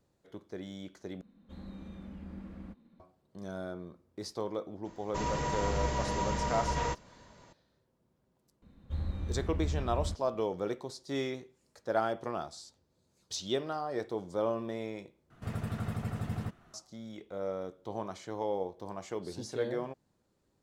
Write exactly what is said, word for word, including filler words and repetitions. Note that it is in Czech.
který, který i z tohohle úhlu pohledu tak ta slovenská síť. Řekl bych, že narostla do velikosti, která je pro nás příjemná, je to velmi toho našeho, toho našeho business regionu.